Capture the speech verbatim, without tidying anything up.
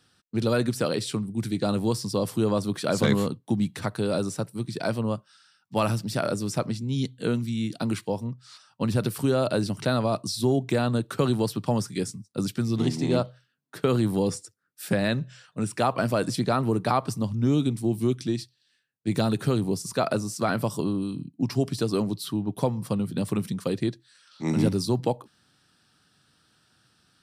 Mittlerweile gibt es ja auch echt schon gute vegane Wurst und so, aber früher war es wirklich einfach Safe. nur Gummikacke. Also es hat wirklich einfach nur, boah, das hat mich, also es hat mich nie irgendwie angesprochen. Und ich hatte früher, als ich noch kleiner war, so gerne Currywurst mit Pommes gegessen. Also ich bin so ein mhm. richtiger Currywurst-Fan. Und es gab einfach, als ich vegan wurde, gab es noch nirgendwo wirklich vegane Currywurst. Es gab, also es war einfach äh, utopisch, das irgendwo zu bekommen von in einer vernünftigen Qualität. Mhm. Und ich hatte so Bock.